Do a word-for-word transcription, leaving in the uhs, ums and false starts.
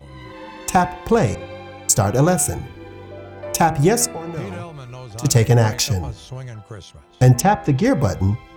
Tap play, start a lesson. Tap yes or no to take an action. And tap the gear button